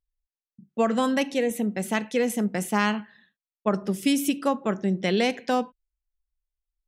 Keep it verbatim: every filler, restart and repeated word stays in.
¿por dónde quieres empezar? ¿Quieres empezar por tu físico, por tu intelecto?